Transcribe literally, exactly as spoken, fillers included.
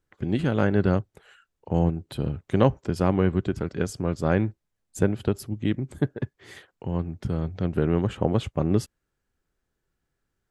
bin nicht alleine da. Und äh, genau, der Samuel wird jetzt als erstes mal seinen Senf dazugeben. Und äh, dann werden wir mal schauen, was Spannendes